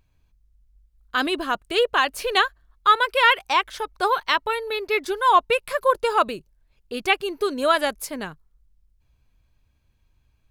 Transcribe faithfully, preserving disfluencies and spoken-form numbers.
আমি ভাবতেই পারছি না আমাকে আর এক সপ্তাহ অ্যাপয়েন্টমেন্টের জন্য অপেক্ষা করতে হবে। এটা কিন্তু নেওয়া যাচ্ছে না।